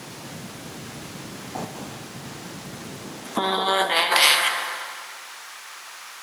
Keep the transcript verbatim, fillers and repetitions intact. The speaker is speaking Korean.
아, 네.